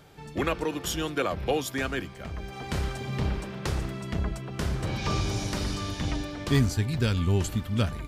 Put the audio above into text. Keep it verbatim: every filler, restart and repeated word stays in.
una producción de La Voz de América. Enseguida los titulares.